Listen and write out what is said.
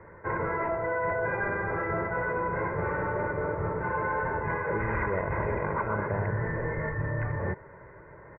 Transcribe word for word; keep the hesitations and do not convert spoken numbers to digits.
Yeah, not bad.